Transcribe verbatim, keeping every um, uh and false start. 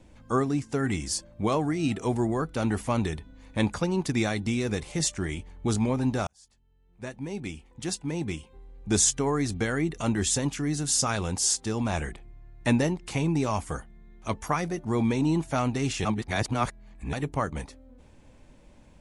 Early thirties, well-read, overworked, underfunded, and clinging to the idea that history was more than dust. That maybe, just maybe, the stories buried under centuries of silence still mattered. And then came the offer. A private Romanian foundation department.